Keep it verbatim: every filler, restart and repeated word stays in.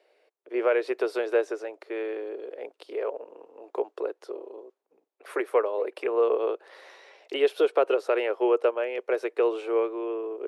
vi várias situações dessas em que, em que é um, um completo free for all, aquilo, e as pessoas para atravessarem a rua também, parece aquele jogo